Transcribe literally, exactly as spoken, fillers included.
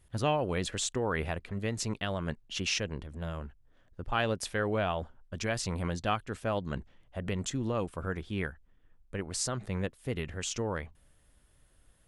As always, her story had a convincing element she shouldn't have known. The pilot's farewell, addressing him as Doctor Feldman, had been too low for her to hear, but it was something that fitted her story.